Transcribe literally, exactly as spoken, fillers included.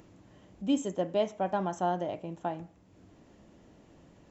this is the best Prata Masala that I can find